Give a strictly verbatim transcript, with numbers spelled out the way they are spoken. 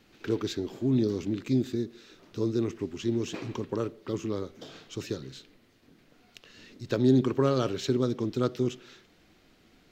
creo que es en junio de dos mil quince, donde nos propusimos incorporar cláusulas sociales. Y también incorporar la reserva de contratos